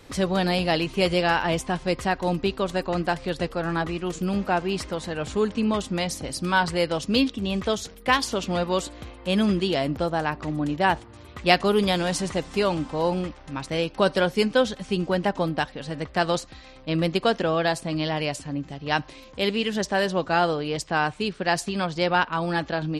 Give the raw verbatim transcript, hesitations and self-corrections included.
Bueno, y Galicia llega a esta fecha con picos de contagios de coronavirus nunca vistos en los últimos meses. Más de dos mil quinientos casos nuevos en un día en toda la comunidad. Y A Coruña no es excepción, con más de cuatrocientos cincuenta contagios detectados en veinticuatro horas en el área sanitaria. El virus está desbocado y esta cifra sí nos lleva a una transmisión